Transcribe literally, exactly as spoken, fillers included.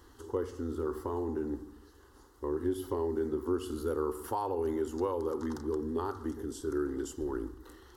questions are found in, or is found in the verses that are following as well that we will not be considering this morning.